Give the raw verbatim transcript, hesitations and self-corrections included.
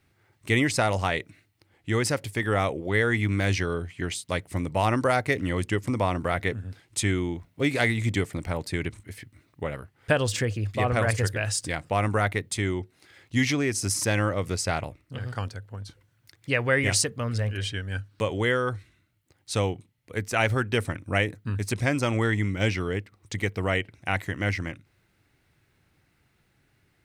getting your saddle height. You always have to figure out where you measure your, like from the bottom bracket, and you always do it from the bottom bracket mm-hmm. to, well, you, you could do it from the pedal too, to, if you, whatever. Pedal's tricky. Bottom yeah, bracket's tricky. best. Yeah, bottom bracket to, usually it's the center of the saddle. Yeah, mm-hmm. contact points. Yeah, where your yeah. sit bone's anchored. Assume, yeah. But where, so it's I've heard different, right? Mm. It depends on where you measure it to get the right accurate measurement.